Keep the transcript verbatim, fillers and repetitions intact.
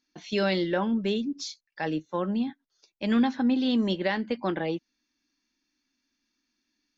Nació en Long Beach, California, en una familia inmigrante con raíces.